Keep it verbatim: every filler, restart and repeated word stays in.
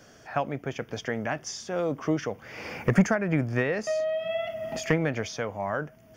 help me push up the string. That's so crucial. If you try to do this, string bends are so hard.